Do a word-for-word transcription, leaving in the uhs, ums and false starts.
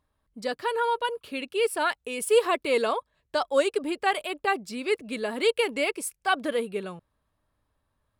जखन हम अपन खिड़कीसँ एसी हटेलहुँ तऽ ओहिक भीतर एकटा जीवित गिलहरीकेँ देखि स्तब्ध रहि गेलहुँ।